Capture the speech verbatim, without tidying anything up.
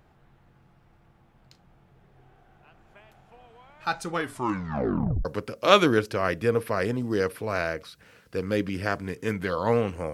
Had to wait for you. But the other is to identify any red flags that may be happening in their own home.